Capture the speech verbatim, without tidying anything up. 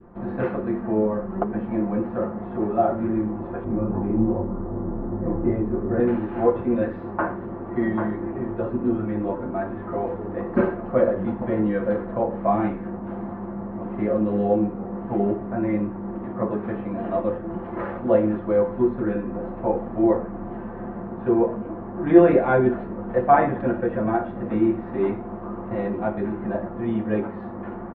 specifically for fishing in winter, so that really is fishing on the main loch. Okay, so for anyone who's watching this who, who doesn't know the main loch at Madges Croft, it's quite a deep venue, about top five, okay, on the long pole, and then you're probably fishing another line as well, closer in this top four. So really I would, if I was going to fish a match today, say, um, I'd be looking at three rigs